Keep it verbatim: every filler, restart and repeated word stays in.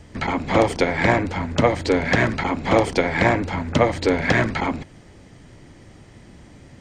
Pump after hand pump after hand pump after hand pump after hand pump.